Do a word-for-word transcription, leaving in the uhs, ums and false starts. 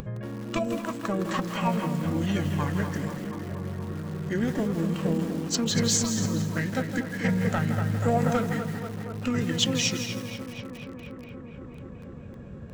喺呢個舊塔炮樓每人買一件，有一個門徒就像西門彼得的兄弟安德烈對耶穌說。